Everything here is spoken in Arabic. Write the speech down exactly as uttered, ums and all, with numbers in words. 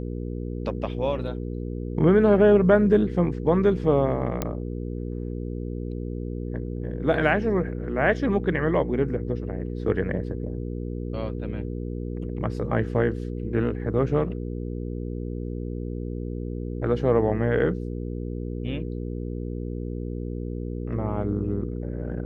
طب ده حوار ده. وبما انه هيغير بندل في بندل ف لا العاشر العاشر ممكن يعملوا ابجريد ل حداشر عادي. سوري انا اسف يعني. اه تمام. مثلا اي خمسة جيل حداشر حداشر أربعمية اف مع ال